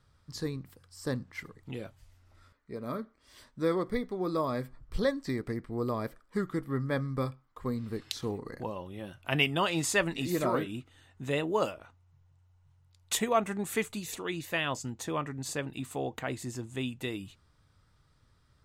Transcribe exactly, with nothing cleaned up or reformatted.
nineteenth century. Yeah. You know? There were people alive, plenty of people alive, who could remember Queen Victoria. Well, yeah. And in nineteen seventy-three, you know, there were two hundred fifty-three thousand two hundred seventy-four cases of V D.